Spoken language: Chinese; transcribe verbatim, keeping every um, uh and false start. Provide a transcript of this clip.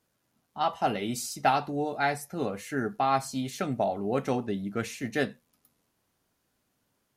阿帕雷西达多埃斯特是巴西圣保罗州的一个市镇。